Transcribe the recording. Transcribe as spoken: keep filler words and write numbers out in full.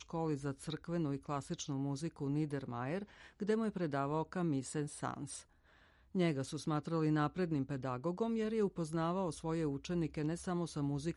školi za crkvenu i klasičnu muziku Niedermayer, gde mu je predavao Camille Saint-Saëns. Njega su smatrali naprednim pedagogom jer je upoznavao svoje učenike ne samo sa muzikom